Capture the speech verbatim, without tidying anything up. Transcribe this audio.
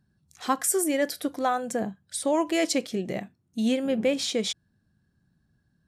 Haksız yere tutuklandı, sorguya çekildi. yirmi beş yaş